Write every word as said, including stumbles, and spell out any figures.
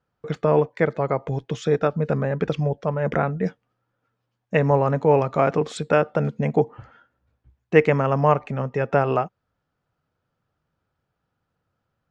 oikeastaan olla kertaakaan puhuttu siitä, että miten meidän pitäisi muuttaa meidän brändiä. Ei me ollaan niin kuin ollenkaan ajateltu sitä, että nyt niin kuin tekemällä markkinointia tällä